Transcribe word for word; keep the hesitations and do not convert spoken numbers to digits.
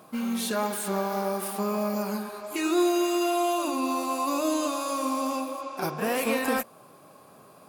Suffer for you. I beg you.